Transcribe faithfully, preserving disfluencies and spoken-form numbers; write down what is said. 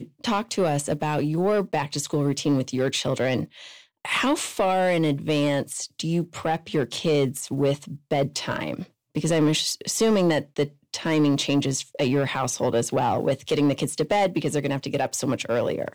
Talk to us about your back-to-school routine with your children. How far in advance do you prep your kids with bedtime? Because I'm assuming that the timing changes at your household as well with getting the kids to bed because they're going to have to get up so much earlier.